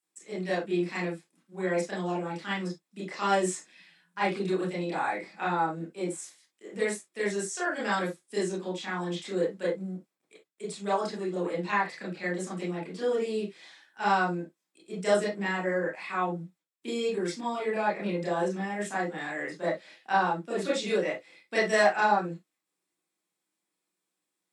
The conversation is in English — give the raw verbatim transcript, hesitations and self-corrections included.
ended up being kind of where I spent a lot of my time was because I could do it with any dog. Um, it's there's there's a certain amount of physical challenge to it, but it's relatively low impact compared to something like agility. Um, it doesn't matter how big or small your dog. I mean, it does matter. Size matters, but um, but it's what you do with it. But the um,